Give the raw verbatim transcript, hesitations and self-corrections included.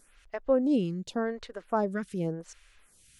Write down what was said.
Eponine turned to the five ruffians.